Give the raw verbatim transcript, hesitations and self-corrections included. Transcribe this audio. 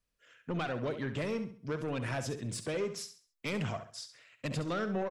No matter what your game, Riverwind has it in spades and hearts. And to learn more